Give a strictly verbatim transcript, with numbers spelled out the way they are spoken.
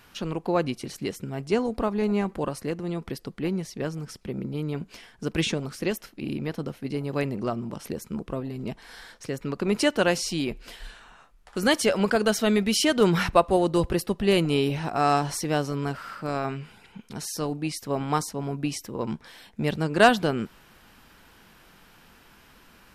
руководитель Следственного отдела Управления по расследованию преступлений, связанных с применением запрещенных средств и методов ведения войны Главного следственного управления Следственного комитета России. Вы знаете, мы когда с вами беседуем по поводу преступлений, связанных с убийством, массовым убийством мирных граждан,